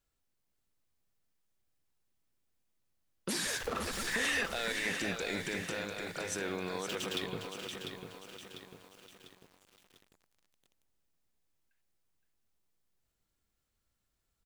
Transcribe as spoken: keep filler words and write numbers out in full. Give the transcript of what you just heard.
A ver, intenta, intenta hacer uno repetido.